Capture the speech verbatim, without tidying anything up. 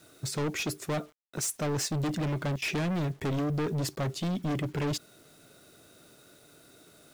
Сообщество стало свидетелем окончания периода деспотии и репрессий.